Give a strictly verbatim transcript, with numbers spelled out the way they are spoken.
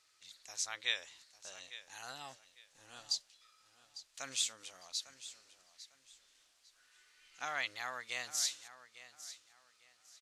That's not good. But I don't know. Who knows? Thunderstorms are awesome. Alright, now we're against